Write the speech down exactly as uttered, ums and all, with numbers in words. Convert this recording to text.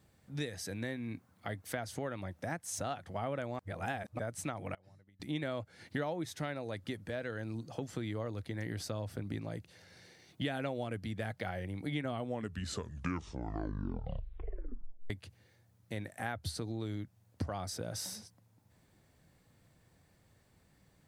this. And then I fast forward, I'm like, that sucked. Why would I want to get that? That's not what I want to be. You know, you're always trying to like get better, and hopefully you are looking at yourself and being like, yeah, I don't want to be that guy anymore. You know, I want to be something different. Like an absolute process.